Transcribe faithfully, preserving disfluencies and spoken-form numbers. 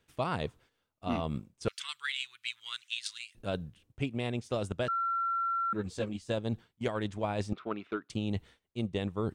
five. Um, hmm. So Tom Brady would be one easily. Uh, Peyton Manning still has the best one hundred seventy-seven yardage wise in twenty thirteen in Denver.